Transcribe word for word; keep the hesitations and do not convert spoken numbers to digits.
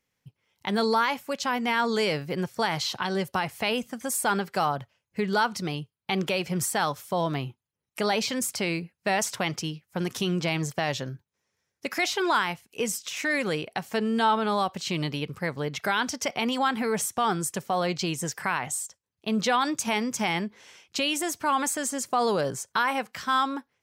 And the life which I now live in the flesh, I live by faith of the Son of God, who loved me and gave himself for me. Galatians two, verse twenty from the King James Version. The Christian life is truly a phenomenal opportunity and privilege granted to anyone who responds to follow Jesus Christ. In John ten ten, Jesus promises his followers, "I have come